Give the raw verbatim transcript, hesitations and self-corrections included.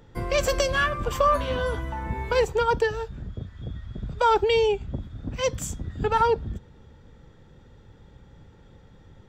It's a thing out before you, but it's not uh, about me. It's about